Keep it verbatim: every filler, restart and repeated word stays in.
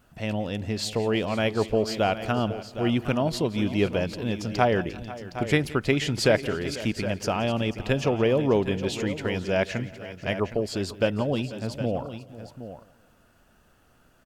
panel in his story on agripulse dot com, where you can also view the event in its entirety. The transportation sector is keeping its eye on a potential railroad industry transaction. AgriPulse's Ben Nuelle has more.